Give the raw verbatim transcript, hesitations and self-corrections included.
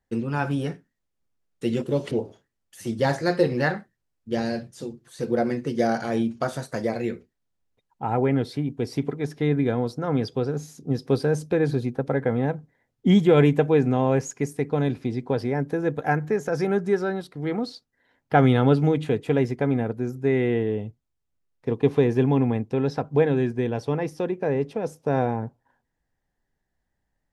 una vía. Entonces yo creo que si ya la terminaron, ya su- seguramente ya hay paso hasta allá arriba. Ah, bueno, sí, pues sí, porque es que, digamos, no, mi esposa es, mi esposa es perezosita para caminar y yo ahorita pues no es que esté con el físico así. Antes de, antes, hace unos diez años que fuimos, caminamos mucho. De hecho, la hice caminar desde, creo que fue desde el Monumento de los, Zap- bueno, desde la zona histórica, de hecho, hasta,